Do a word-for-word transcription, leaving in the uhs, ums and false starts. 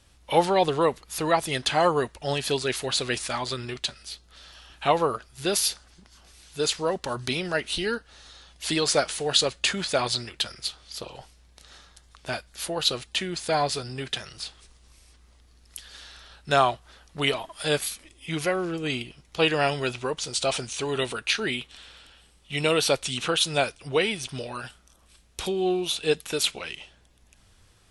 Overall, the rope, throughout the entire rope, only feels a force of a thousand newtons. However, this, this rope, or beam right here, feels that force of two thousand newtons. So, that force of two thousand newtons. Now, we all, if you've ever really played around with ropes and stuff and threw it over a tree, you notice that the person that weighs more pulls it this way.